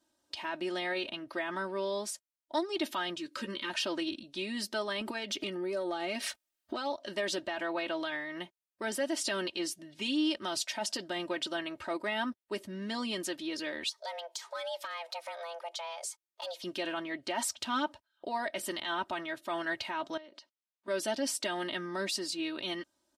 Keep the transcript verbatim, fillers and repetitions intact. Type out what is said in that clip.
vocabulary and grammar rules, only to find you couldn't actually use the language in real life? Well, there's a better way to learn. Rosetta Stone is the most trusted language learning program with millions of users. Learning twenty-five different languages. And you can get it on your desktop or as an app on your phone or tablet. Rosetta Stone immerses you in